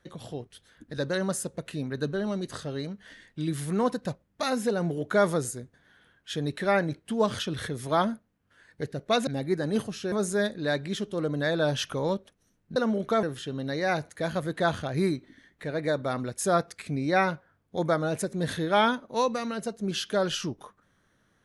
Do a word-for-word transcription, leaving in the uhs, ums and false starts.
לקוחות, לדבר עם הספקים, לדבר עם המתחרים, לבנות את הפאזל המורכב הזה, שנקרא ניתוח של חברה, את הפאזל, להגיד, אני חושב על זה, להגיש אותו למנהל ההשקעות, הפאזל המורכב שמניית ככה וככה היא כרגע בהמלצת קנייה, או בהמלצת מחירה, או בהמלצת משקל שוק.